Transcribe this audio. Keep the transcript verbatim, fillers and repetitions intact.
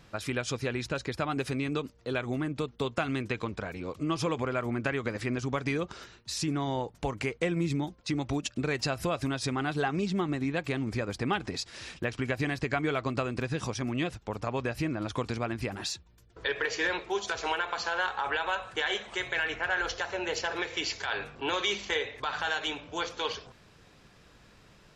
Las filas socialistas que estaban defendiendo el argumento totalmente contrario. No solo por el argumentario que defiende su partido, sino porque él mismo, Ximo Puig, rechazó hace unas semanas la misma medida que ha anunciado este martes. La explicación a este cambio la ha contado en trece José Muñoz, portavoz de Hacienda en las Cortes Valencianas. El presidente Puig la semana pasada hablaba que hay que penalizar a los que hacen desarme fiscal. No dice bajada de impuestos.